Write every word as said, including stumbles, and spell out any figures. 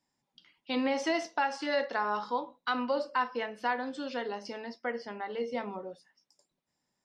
En ese espacio de trabajo, ambos afianzaron sus relaciones personales y amorosas.